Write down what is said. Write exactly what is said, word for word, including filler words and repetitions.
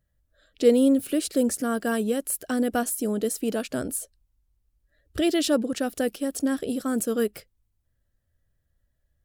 Jenin-Flüchtlingslager jetzt eine Bastion des Widerstands. Britischer Botschafter kehrt nach Iran zurück.